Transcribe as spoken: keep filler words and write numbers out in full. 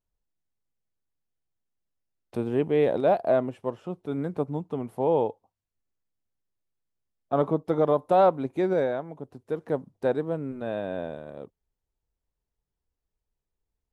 تدريب ايه؟ لا مش باراشوت ان انت تنط من فوق. انا كنت جربتها قبل كده يا عم، كنت بتركب تقريبا آه،